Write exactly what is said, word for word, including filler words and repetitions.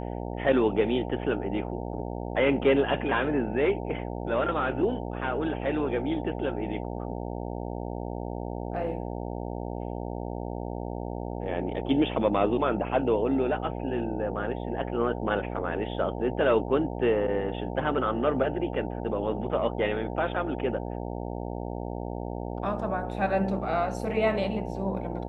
حلو جميل، تسلم ايديكم. ايا كان الاكل عامل ازاي لو انا معزوم هقول حلو جميل تسلم ايديكم. ايوه يعني اكيد مش هبقى معزوم عند حد واقول له لا اصل ال- معلش الاكل ناقص ملح، معلش اصل انت لو كنت شلتها من على النار بدري كانت هتبقى مظبوطه اكتر، يعني ما ينفعش اعمل كده. اه طبعا فعلا تبقى سوري، يعني قلة ذوق لما